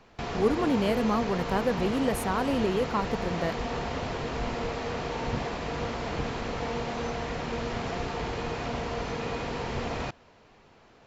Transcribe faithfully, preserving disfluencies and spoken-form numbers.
ஒரு மணி நேரமா உனக்காக வெயில்ல சாலையிலேயே காத்துட்டு இருந்தேன்.